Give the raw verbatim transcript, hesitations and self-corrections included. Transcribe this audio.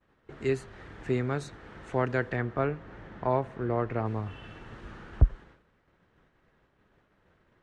is famous for the temple of Lord Rama.